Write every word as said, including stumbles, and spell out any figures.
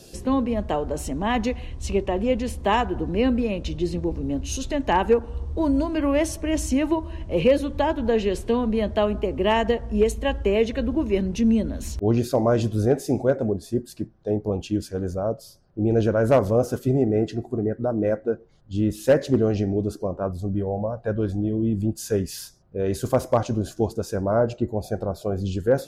Gestão Ambiental da SEMAD, Secretaria de Estado do Meio Ambiente e Desenvolvimento Sustentável, o número expressivo é resultado da gestão ambiental integrada e estratégica do governo de Minas. Hoje são mais de duzentos e cinquenta municípios que têm plantios realizados e Minas Gerais avança firmemente no cumprimento da meta de sete milhões de mudas plantadas no bioma até dois mil e vinte e seis. É, isso faz parte do esforço da SEMAD, que concentrações de diversos